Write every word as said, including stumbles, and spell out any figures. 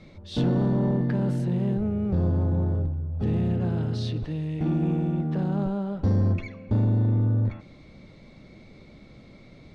消火栓を照らしていた